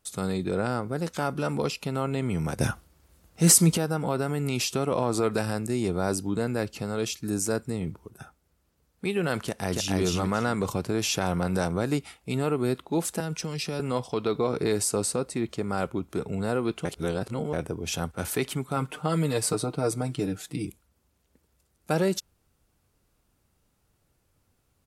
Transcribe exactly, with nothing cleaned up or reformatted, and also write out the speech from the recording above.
دوستانه‌ای دارم ولی قبلا باش کنار نمی اومدم. حس می کردم آدم نیشدار و آزاردهنده‌ایه و از بودن در کنارش لذت نمی بردم. میدونم که عجیبه, عجیبه و منم به خاطر شرمندم، ولی اینا رو بهت گفتم چون شاید ناخودآگاه احساساتی که مربوط به اونه رو به تو حقیقت نمورده باشم و فکر میکنم تو هم این احساسات رو از من گرفتی. برای